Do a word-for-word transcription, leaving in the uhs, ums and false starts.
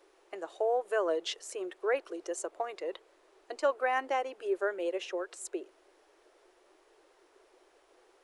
and the whole village seemed greatly disappointed until Granddaddy Beaver made a short speech.